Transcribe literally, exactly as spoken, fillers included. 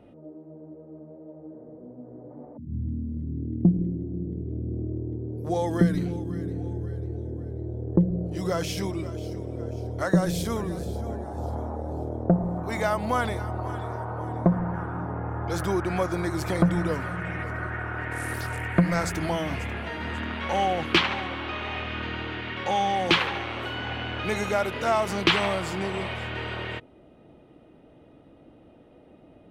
War ready. You got shooters. I got shooters. We got money. Let's do what the mother niggas can't do though. Mastermind. On. On. Nigga got a thousand guns, nigga.